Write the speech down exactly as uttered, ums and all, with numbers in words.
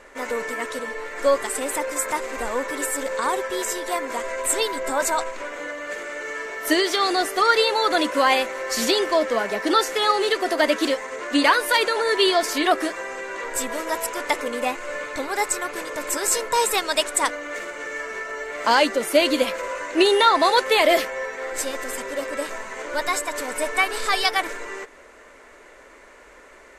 などを手掛ける豪華制作スタッフがお送りする アールピージー ゲームがついに登場。通常のストーリーモードに加え、主人公とは逆の視点を見ることができるヴィランサイドムービーを収録。自分が作った国で友達の国と通信対戦もできちゃう。愛と正義でみんなを守ってやる。知恵と策略で私たちは絶対に這い上がる。